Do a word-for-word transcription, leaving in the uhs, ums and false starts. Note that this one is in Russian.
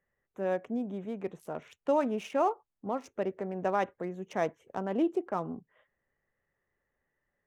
Т книги Вигельса. Что еще можешь порекомендовать поизучать аналитикам?